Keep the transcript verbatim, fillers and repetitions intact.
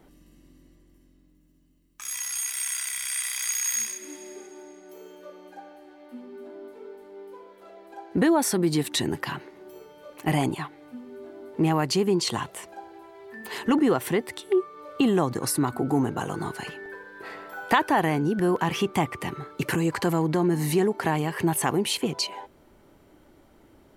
Była sobie dziewczynka, Renia. Miała dziewięć lat. Lubiła frytki i lody o smaku gumy balonowej. Tata Reni był architektem i projektował domy w wielu krajach na całym świecie.